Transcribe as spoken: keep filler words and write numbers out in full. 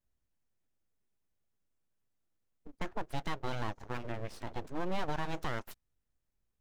দেখো যেটা বললা তোমার বিষয়টা, তুমি আবার আমি তো আছি